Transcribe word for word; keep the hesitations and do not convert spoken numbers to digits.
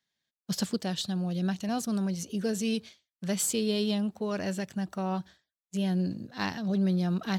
azt a futás nem oldja meg. Tehát azt gondolom, hogy az igazi veszélye ilyenkor ezeknek a az ilyen, hogy mondjam,